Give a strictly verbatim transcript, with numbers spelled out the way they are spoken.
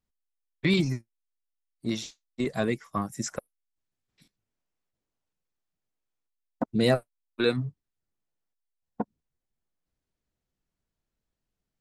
Lui, il est avec Francisca. Mais il y a un problème.